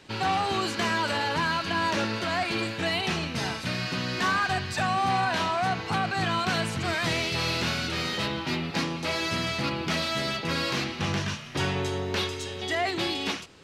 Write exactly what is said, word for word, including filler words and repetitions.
Knows now that I'm not a plaything, not a toy or a puppet on a string. Today we